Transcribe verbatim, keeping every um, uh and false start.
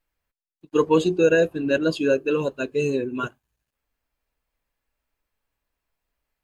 Su propósito era defender la ciudad de los ataques desde el mar.